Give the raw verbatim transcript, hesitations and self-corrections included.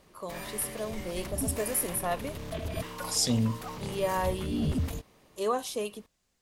com X-From D, com essas coisas assim, sabe? Sim. E aí, eu achei que